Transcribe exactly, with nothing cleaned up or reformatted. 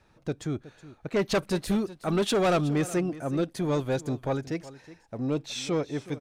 Chapter two. Okay, chapter two. I'm not sure what I'm missing. I'm not too well versed in politics. I'm not sure if it's